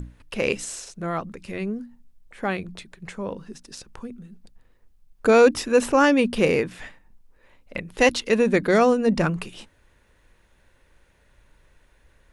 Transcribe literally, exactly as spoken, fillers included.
"Case," snarled the king, trying to control his disappointment. "Go to the slimy cave and fetch either the girl and the donkey."